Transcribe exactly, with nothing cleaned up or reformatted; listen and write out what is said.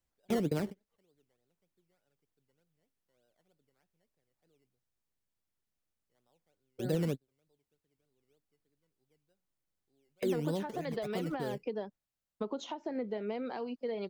اغلب الجامعات هناك حلوه جدا، يعني مثلا في جامعه انا كنت في الدمام هناك، فاغلب الجامعات هناك كانت حلوه جدا، يعني معروفه دايما الدمام برضه كويسه جدا، والرياض كويسه جدا، وجده وباقي انت ما كنتش المناطق حاسه ان هناك الدمام حلوه. كده؟ ما كنتش حاسه ان الدمام قوي كده يعني؟